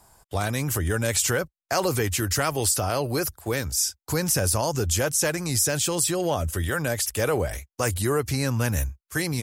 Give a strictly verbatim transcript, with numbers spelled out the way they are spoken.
Planning for your next trip? Elevate your travel style with Quince. Quince has all the jet-setting essentials you'll want for your next getaway, like European linen, premium